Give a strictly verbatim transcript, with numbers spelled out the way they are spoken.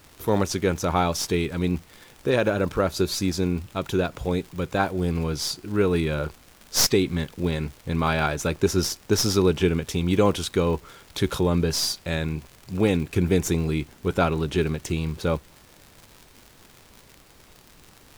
performance against Ohio State. I mean, they had an impressive season up to that point, but that win was really a statement win in my eyes. Like, this is this is a legitimate team. You don't just go to Columbus and win convincingly without a legitimate team. So